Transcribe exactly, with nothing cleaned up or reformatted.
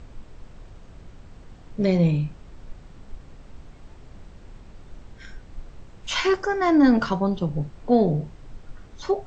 네네. 최근에는 가본 적 없고,